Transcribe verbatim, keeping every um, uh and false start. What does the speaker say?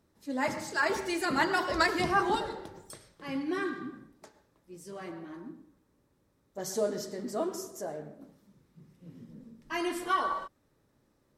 Vielleicht schleicht dieser Mann noch immer hier herum. Ein Mann? Wieso ein Mann? Was soll es denn sonst sein? Eine Frau.